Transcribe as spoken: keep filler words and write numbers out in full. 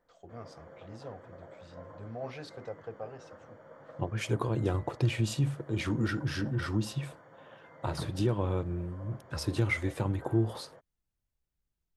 Trop bien, c'est un plaisir en fait de cuisiner. De manger ce que tu as préparé, c'est fou. En vrai, je suis d'accord, il y a un côté jouissif, jou- jou- jou- jouissif à se dire, euh, à se dire, je vais faire mes courses.